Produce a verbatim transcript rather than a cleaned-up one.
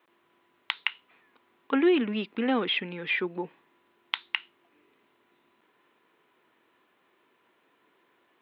Olú ìlú ìpínlẹ̀ Ọ̀ṣun ni Òṣogbo.